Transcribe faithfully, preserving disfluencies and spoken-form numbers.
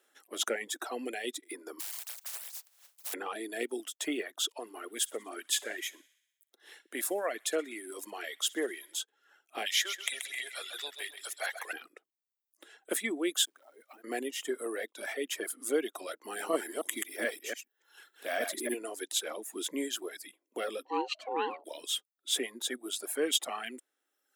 was going to culminate in the when I enabled T X on my Whisper Mode station. Before I tell you of my experience, I should give you a little bit of background. A few weeks ago, I managed to erect a H F vertical at my home, Q T H. That, in and of itself, was newsworthy. Well, at least to me it was, since it was the first time